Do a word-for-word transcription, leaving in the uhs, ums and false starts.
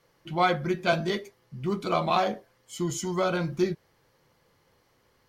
territoire britannique d'outre-mer sous souveraineté